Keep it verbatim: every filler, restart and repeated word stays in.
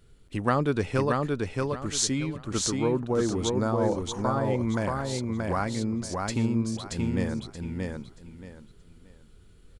He rounded a hillock, rounded a hillock, perceived that the roadway was now a crying mass, wagons, teams, and men, and men.